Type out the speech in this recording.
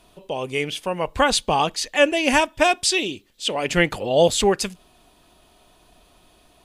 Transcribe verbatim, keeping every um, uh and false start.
football games from a press box, and they have Pepsi. So I drink all sorts of